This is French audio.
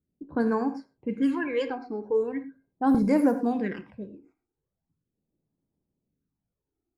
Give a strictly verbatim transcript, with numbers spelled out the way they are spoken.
prenante peut évoluer dans son rôle lors du développement de la crise.